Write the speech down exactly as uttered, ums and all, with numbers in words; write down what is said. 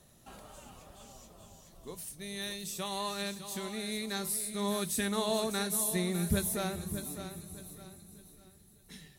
گفتی ای شاعر چنین است و چنان است این پسر،